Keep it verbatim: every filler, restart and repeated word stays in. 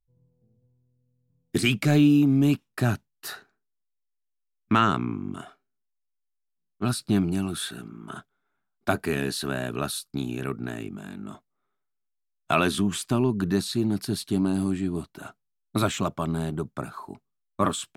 Říkají mi Kat. Mám. Vlastně měl jsem také své vlastní rodné jméno. Ale zůstalo kdesi na cestě mého života. Zašlapané do prachu. Rozpad.